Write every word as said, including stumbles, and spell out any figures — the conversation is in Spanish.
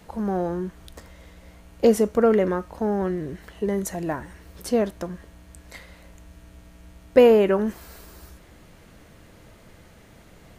como ese problema con la ensalada, ¿cierto? Pero